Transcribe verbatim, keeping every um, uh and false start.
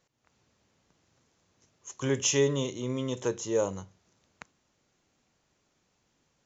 включение имени татьяна